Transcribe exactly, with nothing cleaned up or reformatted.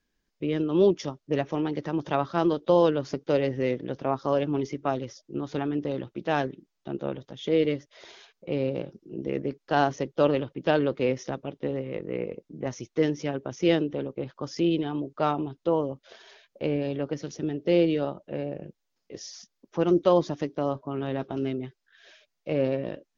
pidiendo mucho de la forma en que estamos trabajando todos los sectores de los trabajadores municipales, no solamente del hospital, tanto de los talleres, eh, de, de cada sector del hospital, lo que es la parte de, de, de asistencia al paciente, lo que es cocina, mucamas, todo, eh, lo que es el cementerio, eh, es, fueron todos afectados con lo de la pandemia. Eh,